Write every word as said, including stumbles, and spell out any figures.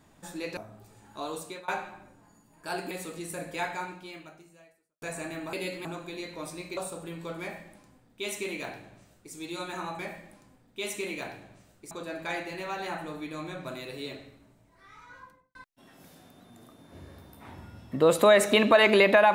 Letter. और उसके बाद कल के सोचिए सर क्या काम किए, बत्तीस हजार डेट में हम लोग के लिए काउंसलिंग के सुप्रीम कोर्ट में केस के रिगार्डिंग इस वीडियो में हम अपने केस के रिगार्डिंग इसको जानकारी देने वाले हैं। आप लोग वीडियो में बने रहिए। दोस्तों स्क्रीन पर एक लेटर